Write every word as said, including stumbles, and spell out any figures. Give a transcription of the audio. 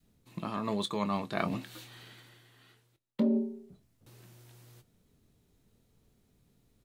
I don't know what's going on with that one.